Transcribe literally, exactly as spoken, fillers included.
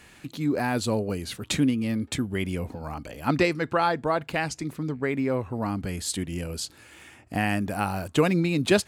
Thank you, as always, for tuning in to Radio Harambe. I'm Dave McBride, broadcasting from the Radio Harambe studios. And uh, joining me in just